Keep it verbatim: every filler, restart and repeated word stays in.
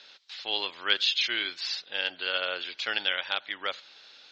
full of rich truths. And uh, as you're turning there, a happy ref.